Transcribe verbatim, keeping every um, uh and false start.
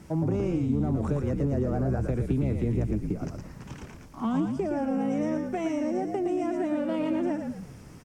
hombre y una mujer. Ya tenía yo ganas de hacer cine de ciencia ficción. ¡Ay, qué barbaridad, Pedro! Ya tenías de verdad ganas de hacer...